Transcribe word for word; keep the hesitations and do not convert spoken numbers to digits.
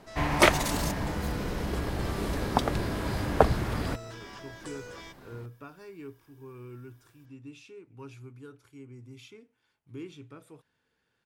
Donc, euh, euh, pareil pour euh, le tri des déchets. Moi, je veux bien trier mes déchets, mais j'ai pas forcément